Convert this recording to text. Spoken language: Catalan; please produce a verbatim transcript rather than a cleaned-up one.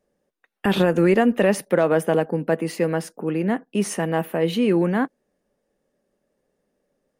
Es reduïren tres proves de la competició masculina i se n'afegí una